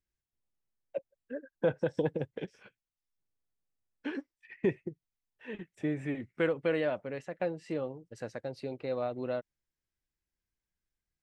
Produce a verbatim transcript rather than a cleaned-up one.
Sí, sí, pero, pero ya va, pero esa canción, o sea, esa canción que va a durar